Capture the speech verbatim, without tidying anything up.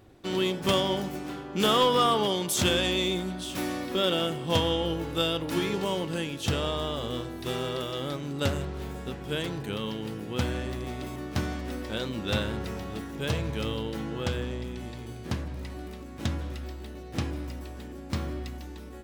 We both know that won't change, but I hope that we won't hate each other and let the pain go away, and let the pain go away.